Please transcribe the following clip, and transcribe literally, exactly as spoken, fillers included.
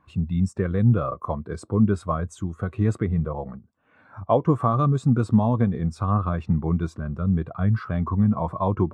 Im Dienst der Länder kommt es bundesweit zu Verkehrsbehinderungen. Autofahrer müssen bis morgen in zahlreichen Bundesländern mit Einschränkungen auf Autobahnen